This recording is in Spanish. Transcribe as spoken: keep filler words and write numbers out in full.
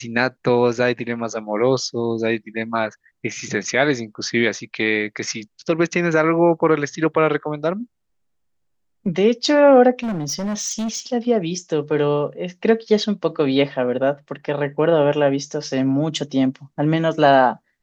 asesinatos, hay dilemas amorosos, hay dilemas existenciales inclusive, así que, que si tú tal vez tienes algo por el estilo para recomendarme. De hecho, ahora que lo mencionas, sí, sí la había visto, pero es, creo que ya es un poco vieja, ¿verdad? Porque recuerdo haberla visto hace mucho tiempo. Al menos la,